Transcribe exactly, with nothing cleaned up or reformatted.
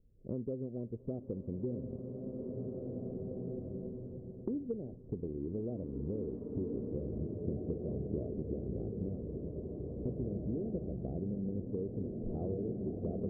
and doesn't want to stop them from doing it. We've been asked to believe a lot of very stupid things since the phone law began last month. But you don't hear that the Biden administration is powerless to stop